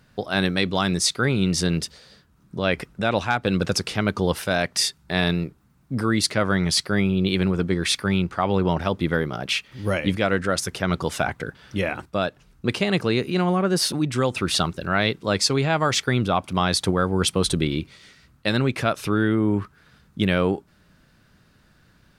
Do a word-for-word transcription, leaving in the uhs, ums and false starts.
and it may blind the screens, and like that'll happen, but that's a chemical effect, and grease covering a screen, even with a bigger screen, probably won't help you very much. Right. You've got to address the chemical factor. Yeah. But mechanically, you know, a lot of this, we drill through something, right? Like, so we have our screens optimized to where we're supposed to be, and then we cut through, you know,